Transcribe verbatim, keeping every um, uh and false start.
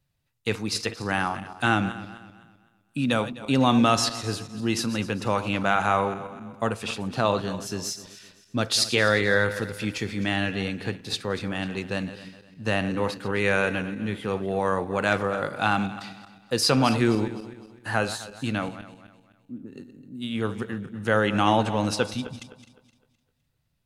if we stick around. Um, you know, Elon Musk has recently been talking about how artificial intelligence is much scarier for the future of humanity and could destroy humanity than than North Korea and a nuclear war or whatever. Um, as someone who has, you know, you're very knowledgeable in this stuff, do you,